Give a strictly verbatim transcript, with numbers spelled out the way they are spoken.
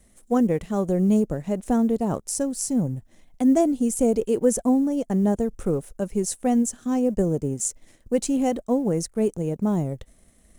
wondered how their neighbor had found it out so soon, and then he said it was only another proof of his friend's high abilities, which he had always greatly admired.